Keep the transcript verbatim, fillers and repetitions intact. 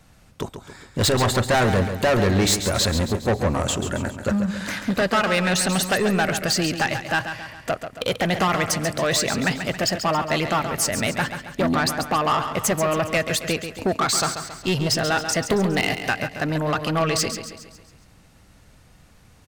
Ja se vasta täyden, täydellistää sen niin kuin kokonaisuuden. Että... Mm. Mutta tarvii myös sellaista ymmärrystä siitä, että, että me tarvitsemme toisiamme, että se palapeli tarvitsee meitä jokaista palaa. Että se voi olla tietysti hukassa ihmisellä se tunne, että, että minullakin olisi